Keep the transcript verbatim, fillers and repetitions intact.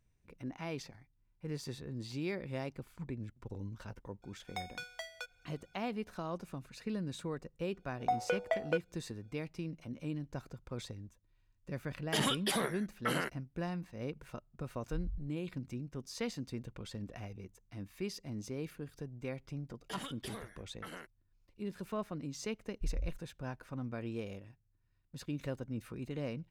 en ijzer. Het is dus een zeer rijke voedingsbron, gaat Orkus verder. Het eiwitgehalte van verschillende soorten eetbare insecten ligt tussen de dertien en eenentachtig procent. Ter vergelijking, rundvlees en pluimvee bevatten negentien tot zesentwintig procent eiwit en vis en zeevruchten dertien tot achtentwintig procent. In het geval van insecten is er echter sprake van een barrière. Misschien geldt het niet voor iedereen,